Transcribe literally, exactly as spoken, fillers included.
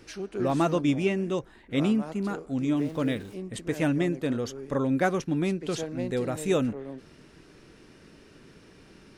Lo ha amado viviendo en íntima unión con Él, especialmente en los prolongados momentos de oración